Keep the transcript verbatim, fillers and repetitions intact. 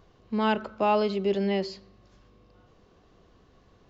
марк палыч бернес